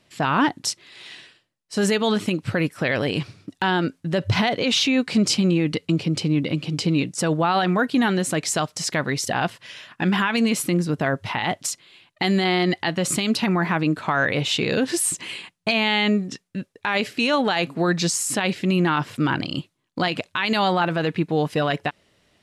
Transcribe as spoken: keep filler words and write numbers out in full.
thought. So I was able to think pretty clearly. Um, the pet issue continued and continued and continued. So while I'm working on this like self-discovery stuff, I'm having these things with our pet. And then at the same time, we're having car issues. And I feel like we're just siphoning off money. Like, I know a lot of other people will feel like that.